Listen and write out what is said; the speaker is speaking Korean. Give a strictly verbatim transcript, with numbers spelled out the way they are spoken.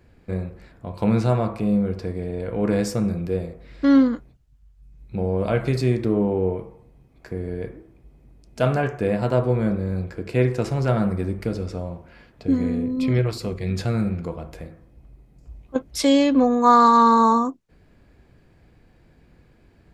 어, 검은 사막 게임을 되게 오래 했었는데 음, 뭐 알피지도 그 짬날 때 하다 보면은 그 캐릭터 성장하는 게 느껴져서 되게 음, 취미로서 괜찮은 것 같아. 그렇지. 뭔가